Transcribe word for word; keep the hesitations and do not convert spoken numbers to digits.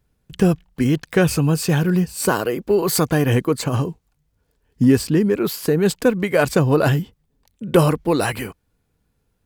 त पेटका समस्याहरूले साह्रै पो सताइरहेको छ हौ। यसले मेरो सेमेस्टर बिगार्छ होला है। डर पो लाग्यो।